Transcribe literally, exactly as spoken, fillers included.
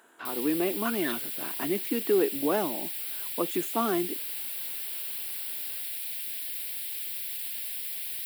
How do we make money out of that? And if you do it well, what you find